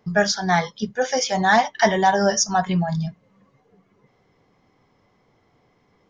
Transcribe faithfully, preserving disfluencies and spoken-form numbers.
personal y profesional a lo largo de su matrimonio.